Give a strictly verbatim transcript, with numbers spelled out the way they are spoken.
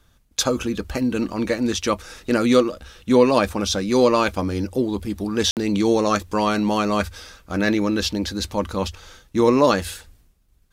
totally dependent on getting this job. You know, your your life, when I say your life, I mean all the people listening, your life, Brian, my life, and anyone listening to this podcast, your life